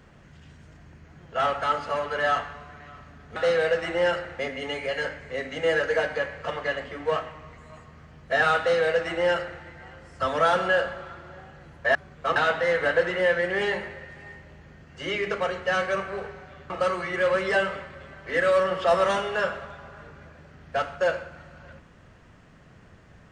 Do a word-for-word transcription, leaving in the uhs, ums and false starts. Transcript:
රාවකන් සහෝදරයා මේ වැඩ දිනය මේ දිනේ ගැන මේ දිනේ වැදගත්කම ගැන කිව්වා. එයාට ඒ වැඩ දිනය සමරන්න එයාට ඒ වැඩ දිනය වෙනුවෙන් ජීවිත පරිත්‍යාග කරපු අතරු වීරවයියන් වීරවරුන් සමරන්න ගත්ත